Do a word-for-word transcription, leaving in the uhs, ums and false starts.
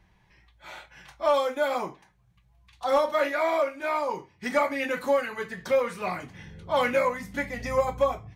Oh no! I hope I, oh no! He got me in the corner with the clothesline. Oh no, he's picking you up up.